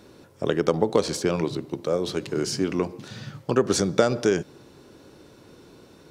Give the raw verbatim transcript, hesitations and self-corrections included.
a la que tampoco asistieron los diputados, hay que decirlo, un representante